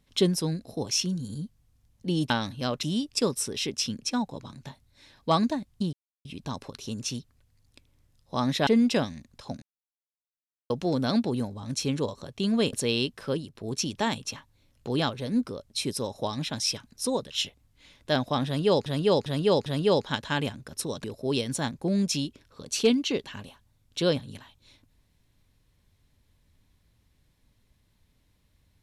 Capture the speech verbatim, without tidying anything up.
真宗和稀泥，李将要急就此事请教过王旦，王旦一语道破天机。皇上真正统，不能不用王钦若和丁谓贼，可以不计代价，不要人格去做皇上想做的事。但皇上又又又又又怕他两个做对胡延赞攻击和牵制他俩，这样一来，